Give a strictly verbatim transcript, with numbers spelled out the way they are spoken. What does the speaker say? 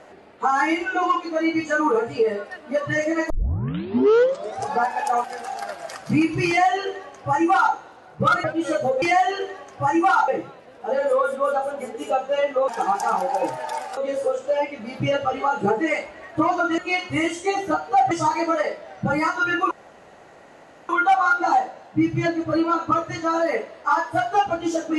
हाँ, इन लोगों की गरीबी जरूर हटी है, ये देखने बीपीएल परिवार बीपीएल परिवार। अरे रोज रोज अपन गिनती करते हैं, लोग घाटा हो गए तो ये सोचते हैं कि बीपीएल परिवार घटे तो तो देखिए देश के सत्तर देश आगे बढ़े, पर यहाँ तो बिल्कुल उल्टा मामला है। बीपीएल के परिवार बढ़ते जा रहे हैं, आज सत्तर प्रतिशत